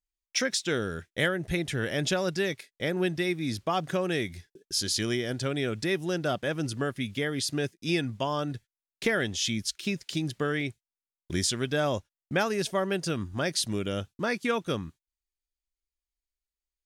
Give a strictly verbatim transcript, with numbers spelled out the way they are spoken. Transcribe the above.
Trickster, Aaron Painter, Angela Dick, Anwin Davies, Bob Koenig, Cecilia Antonio, Dave Lindop, Evans Murphy, Gary Smith, Ian Bond, Karen Sheets, Keith Kingsbury, Lisa Riddell, Malleus Varmentum, Mike Smuda, Mike Yoakum,